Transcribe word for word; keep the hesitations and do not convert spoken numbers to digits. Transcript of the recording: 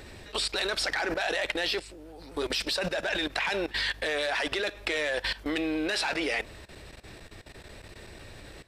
بص تلاقي نفسك عارف بقى ريقك ناشف ومش مصدق بقى الامتحان هيجي لك من ناس عاديه يعني.